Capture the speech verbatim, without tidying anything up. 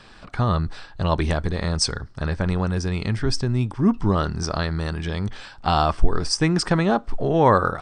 dot com, and I'll be happy to answer. And if anyone has any interest in the group runs I am managing uh, for things coming up or